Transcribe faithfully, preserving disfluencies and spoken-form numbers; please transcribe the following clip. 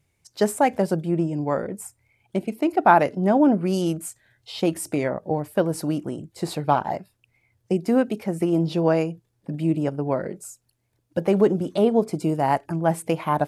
Just like there's a beauty in words. If you think about it, no one reads Shakespeare or Phyllis Wheatley to survive. They do it because they enjoy the beauty of the words. But they wouldn't be able to do that unless they had a